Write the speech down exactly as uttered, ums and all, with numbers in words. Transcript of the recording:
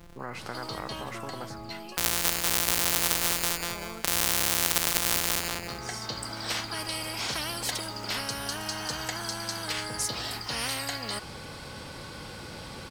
وانا اشتغل اربع شهور مثلا.